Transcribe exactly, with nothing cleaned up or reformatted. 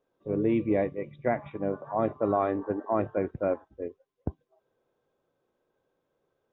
to alleviate the extraction of isolines and isosurfaces.